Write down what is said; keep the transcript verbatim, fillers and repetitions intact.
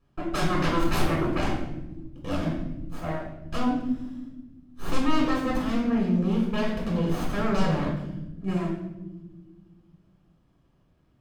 Midnight is the time where you leave bed to make thorough. Yeah.